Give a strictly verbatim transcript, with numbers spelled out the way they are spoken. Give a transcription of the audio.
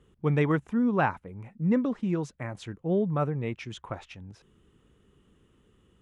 When they were through laughing, Nimbleheels answered Old Mother Nature's questions.